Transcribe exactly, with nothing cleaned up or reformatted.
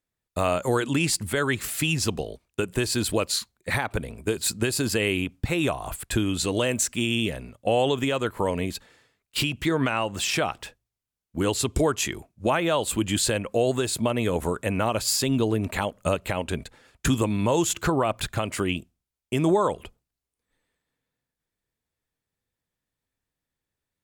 uh, or at least very feasible that this is what's happening. This, this is a payoff to Zelensky and all of the other cronies. Keep your mouths shut. We'll support you. Why else would you send all this money over and not a single account- accountant to the most corrupt country in the world?